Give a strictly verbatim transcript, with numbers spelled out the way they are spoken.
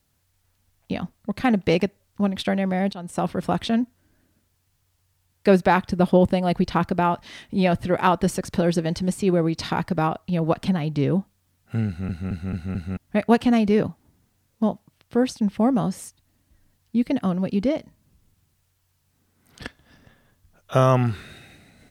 you know, we're kind of big at One Extraordinary Marriage on self-reflection. Goes back to the whole thing, like we talk about, you know, throughout the six pillars of intimacy, where we talk about, you know, what can I do? Right? What can I do? Well, first and foremost, you can own what you did. Um,